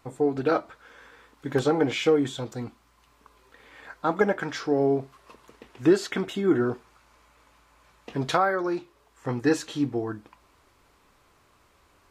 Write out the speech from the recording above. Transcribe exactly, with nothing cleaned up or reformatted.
I'll fold it up because I'm going to show you something. I'm going to control this computer entirely from this keyboard.